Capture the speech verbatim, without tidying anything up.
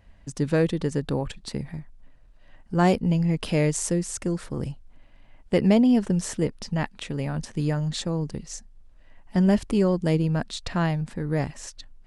as devoted as a daughter to her, lightening her cares so skilfully that many of them slipped naturally onto the young shoulders, and left the old lady much time for rest